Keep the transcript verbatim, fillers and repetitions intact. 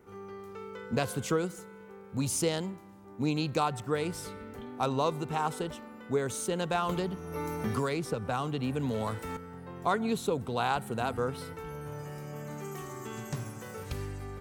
That's the truth. We sin. We need God's grace. I love the passage, where sin abounded, grace abounded even more. Aren't you so glad for that verse?